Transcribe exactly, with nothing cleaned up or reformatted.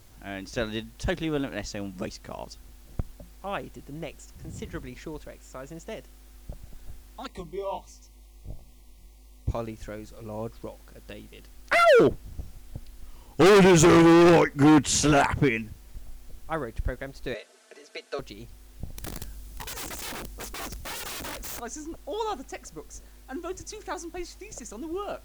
Uh, instead I did totally irrelevant essay on race cars. I did the next, considerably shorter exercise instead. I could be asked. Polly throws a large rock at David. Ow! I deserve a right good slapping. I wrote a program to do it, but it's a bit dodgy. Exercises in all other textbooks and wrote a two thousand page thesis on the work.